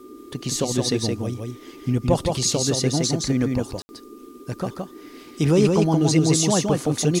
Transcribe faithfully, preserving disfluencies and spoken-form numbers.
qui sort de ses gonds, vous voyez. Une porte qui sort de ses gonds, c'est plus une porte. D'accord ? Et vous voyez comment nos émotions, elles peuvent fonctionner